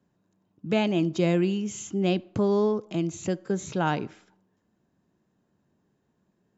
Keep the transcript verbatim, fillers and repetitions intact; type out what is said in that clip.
Ben and Jerry's Snapple and Circles Life